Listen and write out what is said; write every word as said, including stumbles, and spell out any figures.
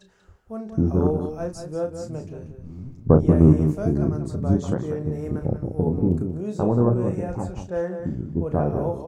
und auch als Würzmittel. Bierhefe kann man zum Beispiel nehmen, um Gemüsebrühe herzustellen oder auch